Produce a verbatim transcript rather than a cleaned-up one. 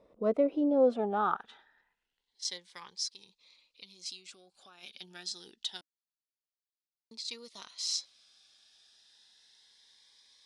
"Whether he knows or not," said Vronsky, in his usual quiet and resolute tone, "nothing to do with us."